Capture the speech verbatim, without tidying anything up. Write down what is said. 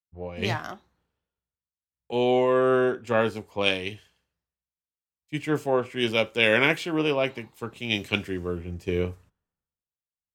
boy. Yeah. Or Jars of Clay. Future of Forestry is up there. And I actually really like the For King and Country version, too.